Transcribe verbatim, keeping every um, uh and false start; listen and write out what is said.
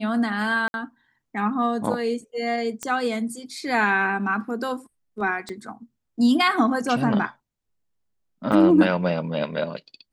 牛腩啊，然后做哦，一些椒盐鸡翅啊、麻婆豆腐啊这种。你应该很会做天呐，饭吧？嗯，没有没有没有没有，